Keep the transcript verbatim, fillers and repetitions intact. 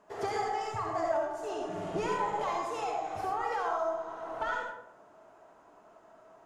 觉得非常的荣幸，也很感谢所有帮。